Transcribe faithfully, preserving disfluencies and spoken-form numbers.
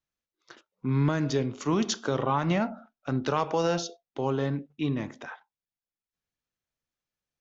Mengen fruits, carronya, artròpodes, pol·len i nèctar.